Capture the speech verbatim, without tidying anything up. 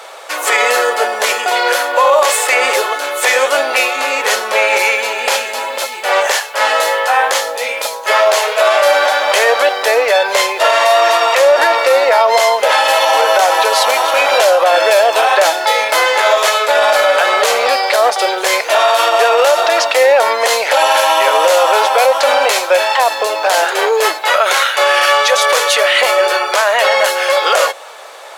Feel the need, oh feel, feel the need in me. I need your love. Every day I need it, every day I want it. Without your sweet, sweet love I'd rather die. I need it constantly, your love takes care of me. Your love is better to me than apple pie. Uh, just put your hand in mine. Love